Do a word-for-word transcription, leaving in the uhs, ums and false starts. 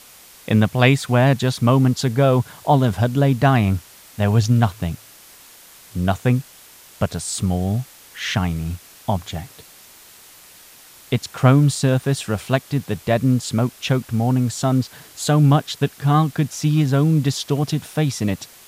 In the place where, just moments ago, Olive had lay dying, there was nothing. Nothing but a small, shiny object. Its chrome surface reflected the deadened, smoke-choked morning suns so much that Carl could see his own distorted face in it